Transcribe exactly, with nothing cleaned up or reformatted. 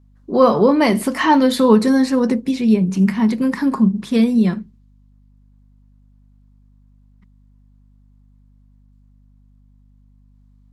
我我每次看的时候，我真的是我得闭着眼睛看，就跟看恐怖片一样。